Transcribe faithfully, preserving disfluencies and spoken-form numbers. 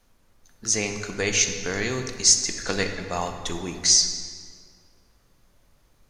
The incubation period is typically about two weeks.